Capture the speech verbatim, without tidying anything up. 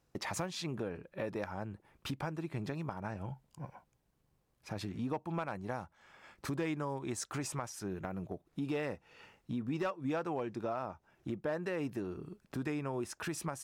자선 싱글에 대한 비판들이 굉장히 많아요. 어. 사실 이것뿐만 아니라 Do They Know It's Christmas라는 곡, 이게 이 We Are The World가 이 밴드 에이드 Do They Know It's Christmas